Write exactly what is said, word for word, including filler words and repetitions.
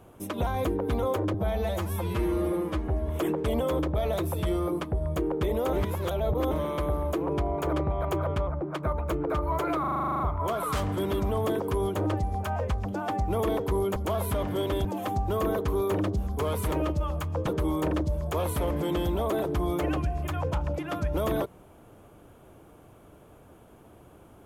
Life, you know, balance you. You know, balance you. You know, it's all about. What's happening? Nowhere cool. Nowhere cool. What's happening? Nowhere cool. What's up? Cool. What's happening? Nowhere cool. Nowhere.